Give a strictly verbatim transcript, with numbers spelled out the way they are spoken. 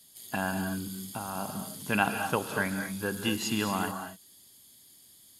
and uh, they're not filtering the D C line.